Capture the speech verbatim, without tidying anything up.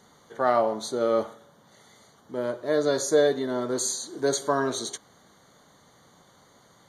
problem. So, but as I said, you know, this this furnace is